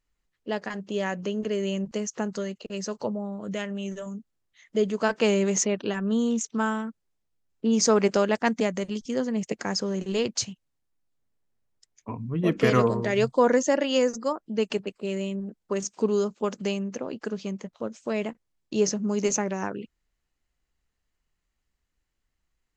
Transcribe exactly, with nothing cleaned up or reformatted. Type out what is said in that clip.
la cantidad de ingredientes, tanto de queso como de almidón de yuca, que debe ser la misma, y sobre todo la cantidad de líquidos, en este caso de leche, Oye, porque de lo pero, contrario corres el riesgo de que te queden pues crudos por dentro y crujientes por fuera, y eso es muy desagradable.